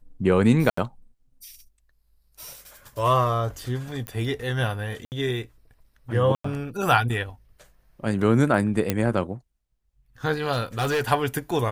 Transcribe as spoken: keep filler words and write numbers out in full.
면인가요? 와, 질문이 되게 애매하네. 이게 아니, 뭐, 면은 아니에요. 아니, 면은 아닌데 애매하다고? 하지만 나중에 답을 듣고